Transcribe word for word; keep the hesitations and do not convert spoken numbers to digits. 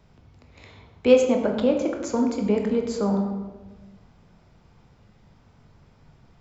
песня пакетик цум тебе к лицу